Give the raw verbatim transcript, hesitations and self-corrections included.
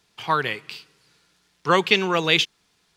heartache, broken relationships,